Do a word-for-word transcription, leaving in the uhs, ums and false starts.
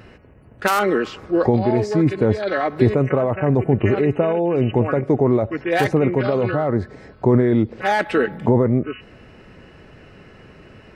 congresistas que están trabajando juntos. He estado en contacto con la jueza del condado Harris, con el gobernador